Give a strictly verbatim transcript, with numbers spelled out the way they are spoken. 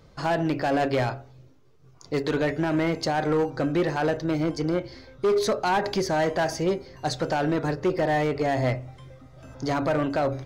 बाहर निकाला गया। इस दुर्घटना में चार लोग गंभीर हालत में हैं, जिन्हें एक सौ आठ की सहायता से अस्पताल में भर्ती कराया गया है, जहां पर उनका